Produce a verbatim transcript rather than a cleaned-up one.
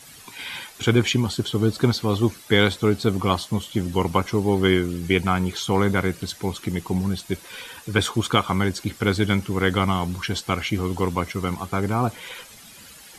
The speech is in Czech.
Především asi v Sovětském svazu, v perestrojce, v glasnosti, v Gorbačovovi, v jednáních solidarity s polskými komunisty, ve schůzkách amerických prezidentů Reagana a Bushe staršího s Gorbačovem a tak dále.